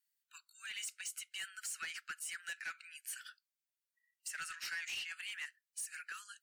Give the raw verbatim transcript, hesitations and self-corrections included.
покоились постепенно в своих подземных гробницах. Всеразрушающее время свергало